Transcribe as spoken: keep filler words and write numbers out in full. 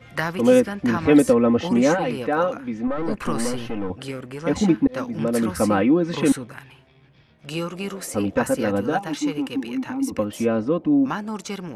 זאת אומרת, מלחמת העולם השנייה הייתה בזמן התרומה שלו. איך הוא מתנהל בזמן המלחמה? היו איזה שהם... המתחת לרדאר בפרשייה הזאת הוא...